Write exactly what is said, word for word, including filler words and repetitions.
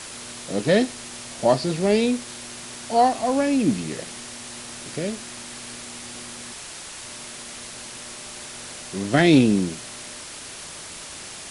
Okay? Horses rein or a reindeer. Okay? Vain